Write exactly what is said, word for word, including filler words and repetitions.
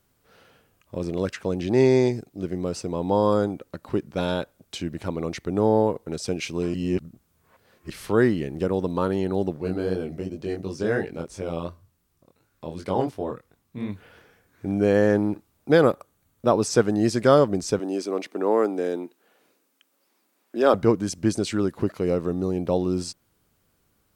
I was an electrical engineer, living mostly in my mind. I quit that to become an entrepreneur and essentially be free and get all the money and all the women and be the damn Bilzerian. That's how I was going for it. Mm. And then, man, I, that was seven years ago. I've been seven years an entrepreneur. And then, yeah, I built this business really quickly, over a million dollars.